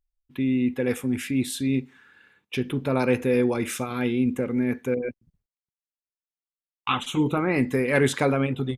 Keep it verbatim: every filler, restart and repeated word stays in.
tutti i telefoni fissi, c'è tutta la rete wifi, internet. Assolutamente, e il riscaldamento di